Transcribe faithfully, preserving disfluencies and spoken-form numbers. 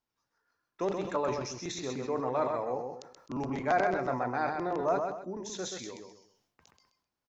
Tot i que la justícia li dóna la raó, l'obligaren a demanar-ne la concessió.